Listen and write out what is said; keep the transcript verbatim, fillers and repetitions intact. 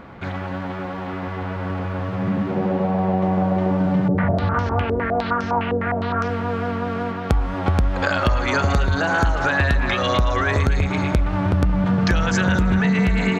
Oh, your love and glory doesn't mean